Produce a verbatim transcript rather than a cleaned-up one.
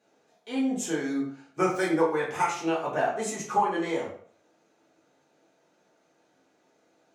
into the thing that we're passionate about. This is koinonia.